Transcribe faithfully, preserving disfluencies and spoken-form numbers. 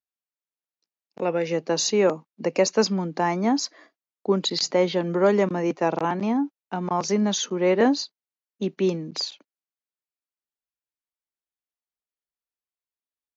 La vegetació d'aquestes muntanyes consisteix en brolla mediterrània amb alzines sureres i pins.